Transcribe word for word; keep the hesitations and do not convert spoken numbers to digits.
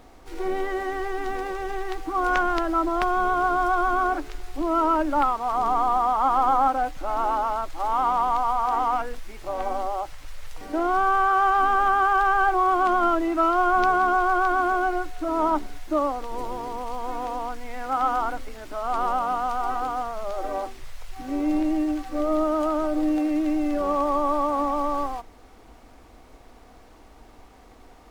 la mar, la barca palpita, d'ogni verso, d'ogni verso in terra, miseria.